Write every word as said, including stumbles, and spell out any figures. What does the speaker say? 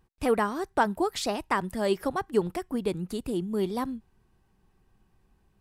Theo đó, toàn quốc sẽ tạm thời không áp dụng các quy định chỉ thị mười lăm